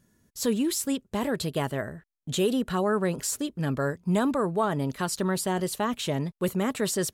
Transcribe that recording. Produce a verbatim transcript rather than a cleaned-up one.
so you sleep better together. J D Power ranks Sleep Number number one in customer satisfaction with mattresses